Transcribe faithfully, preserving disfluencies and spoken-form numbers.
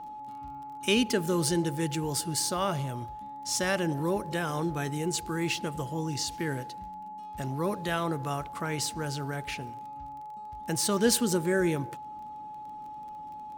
Eight of those individuals who saw him sat and wrote down by the inspiration of the Holy Spirit and wrote down about Christ's resurrection. And so this was a very important